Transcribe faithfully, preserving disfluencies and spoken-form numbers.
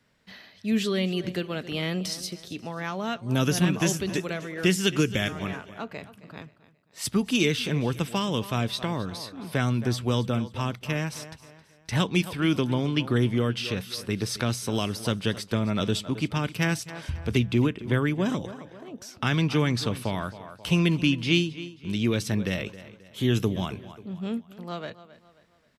Usually I need the good one at the end to keep morale up. No, this one, I'm this, open to whatever you're, this is a good bad one. Okay, okay. Spooky-ish and worth a follow, five stars. Found this well-done podcast to help me through the lonely graveyard shifts. They discuss a lot of subjects done on other spooky podcasts, but they do it very well. I'm enjoying so far. Kingman B G from the U S N A. Here's the one. Mm-hmm. I love it.